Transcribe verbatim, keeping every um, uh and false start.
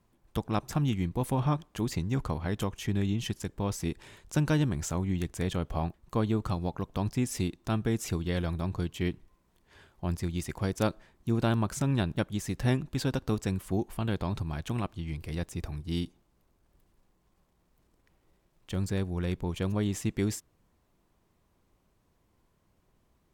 獨立參議員波科克早前要求喺作處女演說直播時增加一名手語譯者在旁，該要求獲綠黨支持，但被朝野兩黨拒絕。按照議事規則，要帶陌生人入議事廳必須得到政府、反對黨同埋中立議員嘅一致同意。長者護理部長威爾斯表示，